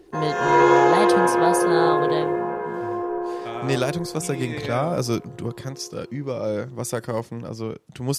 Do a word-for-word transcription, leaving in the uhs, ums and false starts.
Mit Leitungswasser oder... Nee, Leitungswasser ging klar. Also du kannst da überall Wasser kaufen. Also du musst